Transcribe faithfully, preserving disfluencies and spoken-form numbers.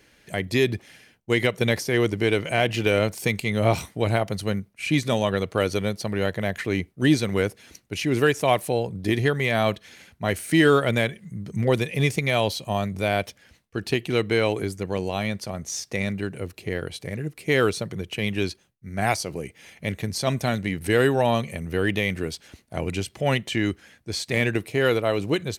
I did wake up the next day with a bit of agita, thinking, oh, what happens when she's no longer the president, somebody I can actually reason with. But she was very thoughtful, did hear me out. My fear, and that more than anything else on that particular bill, is the reliance on standard of care. Standard of care is something that changes massively and can sometimes be very wrong and very dangerous. I will just point to the standard of care that I was witness